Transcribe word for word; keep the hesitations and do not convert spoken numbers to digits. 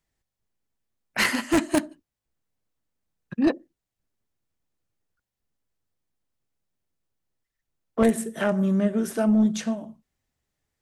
Pues a mí me gusta mucho.